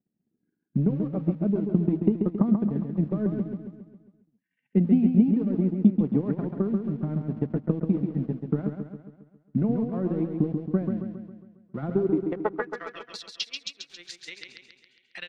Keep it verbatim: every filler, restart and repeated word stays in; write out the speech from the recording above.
nor of the others whom they take for confidence and guardians. Indeed, neither are these people your helpers in times of difficulty and distress, nor are they close friends. Rather, the hypocrites are those who change their face daily and